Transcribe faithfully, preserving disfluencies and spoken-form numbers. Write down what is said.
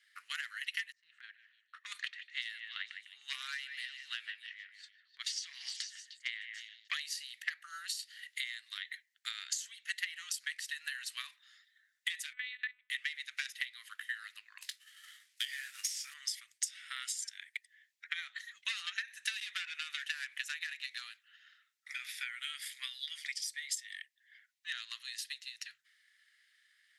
or whatever, any kind of seafood, cooked in like lime and lemon juice with salt and spicy peppers and like uh, sweet potatoes mixed in there as well. It's amazing and maybe the best hangover cure in the world. Yeah, that sounds fantastic. Well, well, I'll have to tell you about it another time because I gotta get going. No, fair enough. Well, lovely to speak to you. Yeah, lovely to speak to you too.